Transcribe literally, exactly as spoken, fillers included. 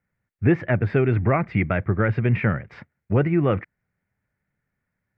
This episode is brought to you by Progressive Insurance. Whether you love